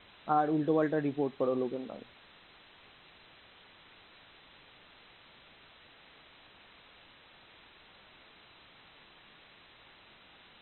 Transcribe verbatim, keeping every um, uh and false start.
আর উল্টো পাল্টা রিপোর্ট করো লোকের নামে।